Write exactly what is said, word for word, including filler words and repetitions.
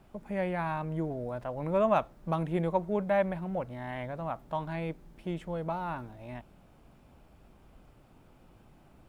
ก็พยายามอยู่แต่มันก็ต้องแบบบางทีนิวก็พูดได้ไม่ทั้งหมดไงก็ต้องแบบต้องให้พี่ช่วยบ้างอะไรเงี้ย